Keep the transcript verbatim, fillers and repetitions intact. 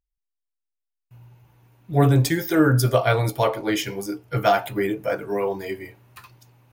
More than two-thirds of the island's population was evacuated by the Royal Navy.